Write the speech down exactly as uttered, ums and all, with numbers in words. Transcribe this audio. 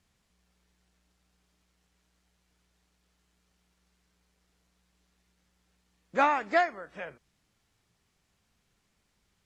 God gave her to me.